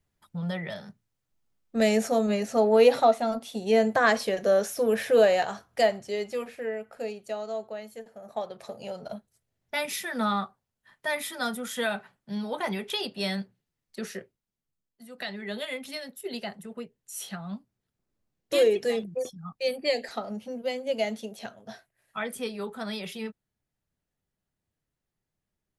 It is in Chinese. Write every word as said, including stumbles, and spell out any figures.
同的人。没错，没错，我也好想体验大学的宿舍呀，感觉就是可以交到关系很好的朋友呢。但是呢，但是呢，就是嗯，我感觉这边就是就感觉人跟人之间的距离感就会强，边界感对对，边很强。边界感，边界感挺强的。而且有可能也是因为